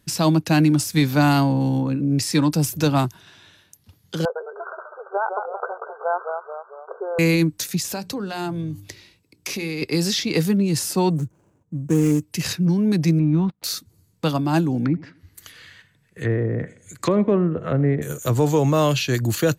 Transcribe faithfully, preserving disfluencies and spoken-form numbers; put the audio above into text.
משא ומתן עם הסביבה או ניסיונות הסדרה. תפיסת עולם כאיזושהי אבן יסוד בתכנון מדיניות ברמה הלאומית? קודם כל, אני אבוא ואומר שגופי